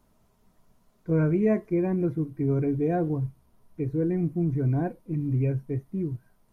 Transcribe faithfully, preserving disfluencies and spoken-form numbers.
Todavía quedan los surtidores de agua, que suelen funcionar en días festivos.